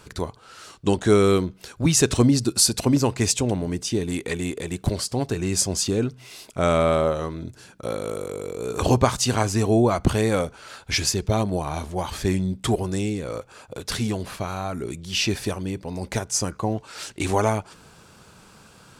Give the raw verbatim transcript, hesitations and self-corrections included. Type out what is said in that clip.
avec toi. Donc euh, oui, cette remise, de, cette remise en question dans mon métier, elle est, elle est, elle est constante, elle est essentielle. Euh, euh, repartir à zéro après, euh, je sais pas moi, avoir fait une tournée euh, triomphale, guichet fermé pendant quatre cinq ans, et voilà.